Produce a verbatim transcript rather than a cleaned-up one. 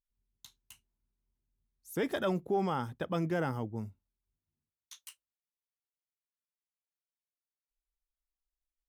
Sai ka ɗan koma ta ɓangaren hagun.